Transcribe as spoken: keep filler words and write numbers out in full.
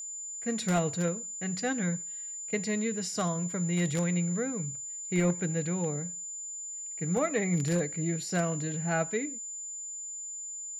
Contralto and tenor continue the song from the adjoining room. He opened the door. Good morning, Dick. You sounded happy.